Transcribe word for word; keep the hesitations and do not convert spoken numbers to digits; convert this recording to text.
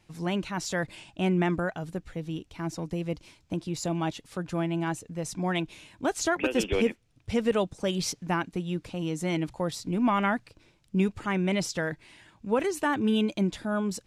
of Lancaster and member of the Privy Council. David, thank you so much for joining us this morning. Let's start with this piv- pivotal place that the U K is in. Of course, new monarch, new prime minister. What does that mean in terms